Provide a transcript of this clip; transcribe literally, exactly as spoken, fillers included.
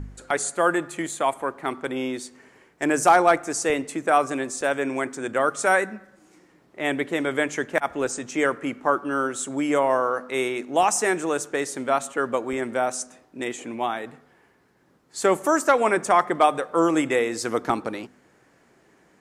I started two software companies, and as I like to say, in two thousand seven, went to the dark side and became a venture capitalist at G R P Partners. We are a Los Angeles-based investor, but we invest nationwide. So first I want to talk about the early days of a company.